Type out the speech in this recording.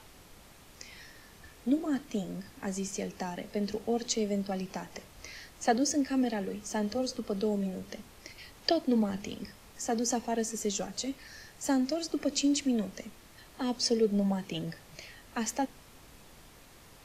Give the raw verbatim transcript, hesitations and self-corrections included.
Nu mă ating, a zis el tare, pentru orice eventualitate. S-a dus în camera lui, s-a întors după două minute. Tot nu mă ating. S-a dus afară să se joace, s-a întors după cinci minute. Absolut nu mă ating. A stat